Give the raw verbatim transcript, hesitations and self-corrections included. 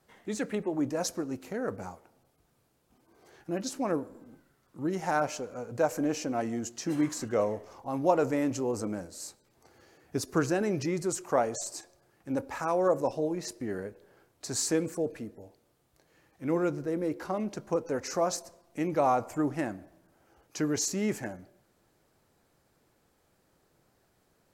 These are people we desperately care about. And I just want to rehash a, a definition I used two weeks ago on what evangelism is. It's presenting Jesus Christ in the power of the Holy Spirit to sinful people in order that they may come to put their trust in God through him, to receive him,